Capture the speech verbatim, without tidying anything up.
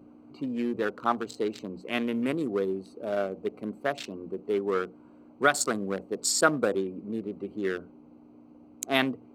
to you their conversations, and in many ways, uh, the confession that they were wrestling with that somebody needed to hear. And